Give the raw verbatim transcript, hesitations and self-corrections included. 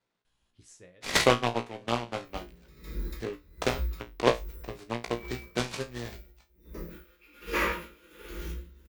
he said. Sono retournant en Allemagne. J'ai quatre postes dans une entreprise d'ingénierie.